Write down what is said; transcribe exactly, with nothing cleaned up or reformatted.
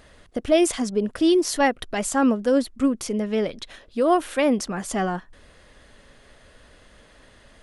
The place has been clean swept by some of those brutes in the village. Your friends, Marcella.